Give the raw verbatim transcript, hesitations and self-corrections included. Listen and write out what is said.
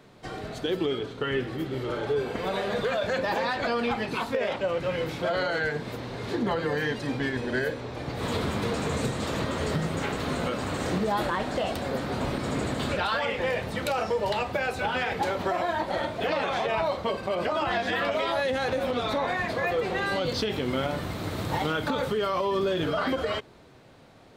Stapling is crazy. You leave it like this. Look, the hat don't even fit. No, don't even fit. Hey, you know your head too big for that. Yeah, I like that. twenty minutes. You gotta move a lot faster than that, yeah, bro. Yeah, yeah. Come on, man. I ain't had this one to talk. One chicken, man. Man, I cook for y'all old lady, man.